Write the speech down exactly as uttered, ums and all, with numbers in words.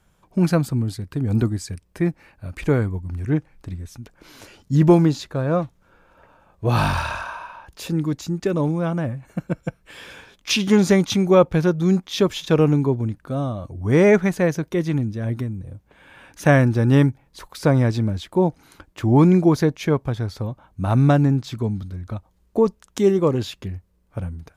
홍삼 선물 세트, 면도기 세트, 필요회복음료를 드리겠습니다. 이보미 씨가요. 와, 친구 진짜 너무하네. 취준생 친구 앞에서 눈치 없이 저러는 거 보니까 왜 회사에서 깨지는지 알겠네요. 사연자님 속상해하지 마시고 좋은 곳에 취업하셔서 맘 맞는 직원분들과 꽃길 걸으시길 바랍니다.